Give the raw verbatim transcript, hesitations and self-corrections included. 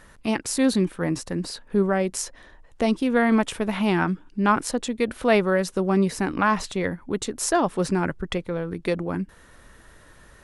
Aunt Susan, for instance, who writes, "Thank you very much for the ham. Not such a good flavor as the one you sent last year, which itself was not a particularly good one."